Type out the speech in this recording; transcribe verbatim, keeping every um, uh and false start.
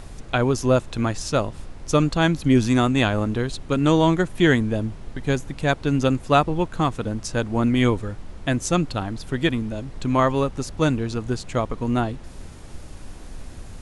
I was left to myself, sometimes musing on the islanders, but no longer fearing them, because the captain's unflappable confidence had won me over, and sometimes forgetting them to marvel at the splendors of this tropical night.